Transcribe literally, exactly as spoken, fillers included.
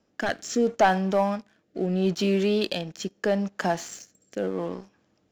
Katsu Tendon Onigiri and Chicken Casserole